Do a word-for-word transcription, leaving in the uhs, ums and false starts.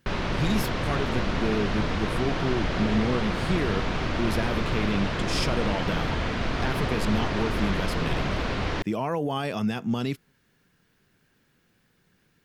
He's part of the, the, the, the vocal minority here who is advocating to shut it all down. Africa is not worth the investment anymore. The R O I on that money